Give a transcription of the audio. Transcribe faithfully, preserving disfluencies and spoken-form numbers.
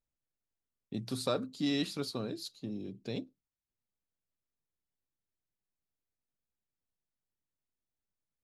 E tu sabe que extras são esses que tem?